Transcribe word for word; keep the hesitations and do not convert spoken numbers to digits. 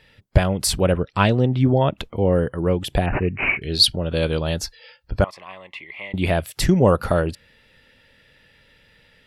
bounce whatever island you want, or a Rogue's Passage is one of the other lands. But bounce an island to your hand, you have two more cards.